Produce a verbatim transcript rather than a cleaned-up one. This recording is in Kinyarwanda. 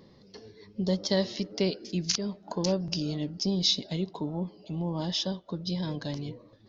ndacyafite ibyo kubabwira byinshi ariko ubu ntimubasha kubyihanganira